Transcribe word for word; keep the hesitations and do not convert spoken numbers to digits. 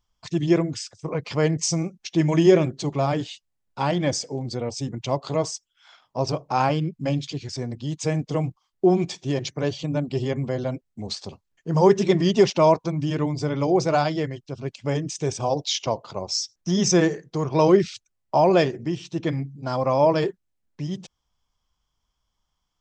Aktivierungsfrequenzen stimulieren zugleich eines unserer sieben Chakras, also ein menschliches Energiezentrum und die entsprechenden Gehirnwellenmuster. Im heutigen Video starten wir unsere lose Reihe mit der Frequenz des Halschakras. Diese durchläuft alle wichtigen neurale Beats